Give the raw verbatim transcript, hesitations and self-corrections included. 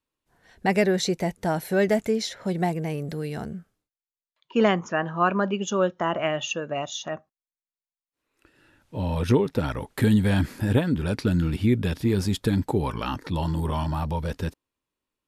Megerősítette a földet is, hogy meg ne induljon. kilencvenharmadik Zsoltár első verse. A Zsoltárok könyve rendületlenül hirdeti az Isten korlátlan uralmába vetett